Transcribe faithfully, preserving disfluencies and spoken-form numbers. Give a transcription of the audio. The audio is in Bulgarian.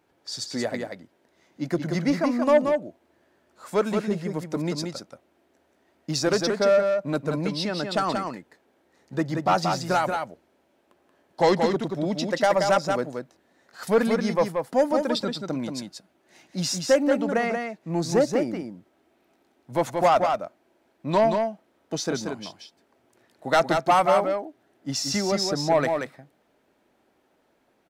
с тояги. И като ги биха много, хвърлиха ги в тъмницата и заръчаха на тъмничния началник да ги пази здраво, който като получи такава заповед, хвърли ги в по-вътрешната тъмница и стегна добре нозете им в клада, но посред нощ. Когато Павел и Сила се молеха,